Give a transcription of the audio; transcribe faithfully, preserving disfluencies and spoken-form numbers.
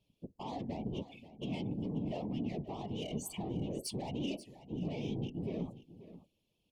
already, and you know when your body is telling you it's ready, it's ready, when you